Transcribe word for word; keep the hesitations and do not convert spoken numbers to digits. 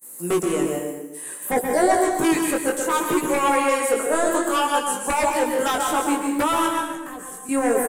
Midian. For all the boots of the tramping warriors and all the garments rolled in blood shall be burned as fuel